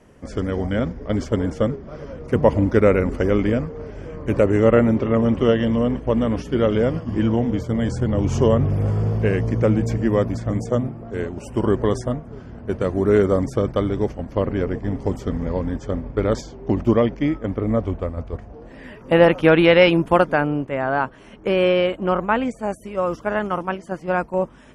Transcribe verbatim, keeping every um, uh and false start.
Zen egunean, han izan izan, Kepa Junkeraren jaialdian, eta bigarren entrenamentu egin duen joan den ostiralean, Bilbon bizena izen auzoan, e, kitaldi txiki bat izan zen, e, Uzturre plazan, eta gure dantza taldeko fanfarriarekin jotzen egon izan. Beraz, kulturalki entrenatuta nator. Ederki hori ere importantea da. E, normalizazio, euskararen normalizaziorako